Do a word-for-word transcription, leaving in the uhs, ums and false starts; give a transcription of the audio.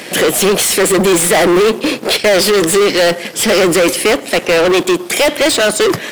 Entretien qui se faisait des années, que je veux dire, ça aurait dû être fait. Fait qu'on était très, très chanceux